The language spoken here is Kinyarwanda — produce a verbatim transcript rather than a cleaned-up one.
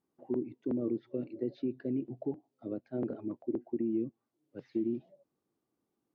Amakuru ituma ruswa idacika ni uko abatanga amakuru kuri yo batiri